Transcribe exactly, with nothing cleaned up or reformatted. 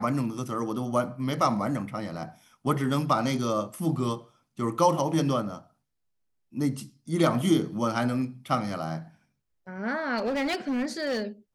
完整的歌词儿，我都完没办法完整唱下来，我只能把那个副歌，就是高潮片段的那几一两句，我还能唱下来。啊，我感觉可能是